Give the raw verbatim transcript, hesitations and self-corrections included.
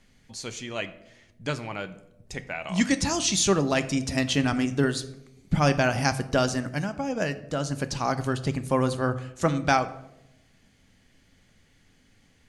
So she like doesn't want to tick that off. You could tell she sort of liked the attention. I mean, there's probably about a half a dozen, or not probably about a dozen photographers taking photos of her from about